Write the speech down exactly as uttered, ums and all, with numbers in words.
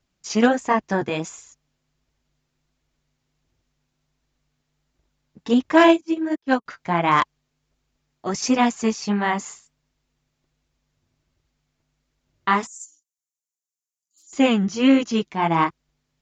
城里です。議会事務局からお知らせします。明日、午前じゅうじから